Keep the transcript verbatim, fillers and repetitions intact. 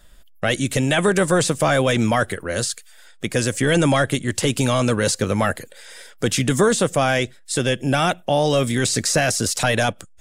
right? You can never diversify away market risk, because if you're in the market, you're taking on the risk of the market. But you diversify so that not all of your success is tied up